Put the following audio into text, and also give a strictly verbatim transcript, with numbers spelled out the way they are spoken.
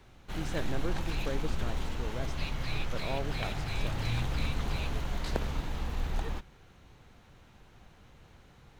He sent members of his bravest knights to arrest them, but all without success.